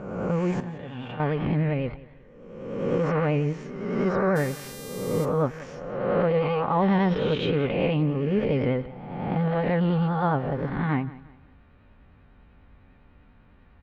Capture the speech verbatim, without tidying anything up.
we shall innovate his ways, his words, his looks, all that which he would aim needed and what he loved at the time.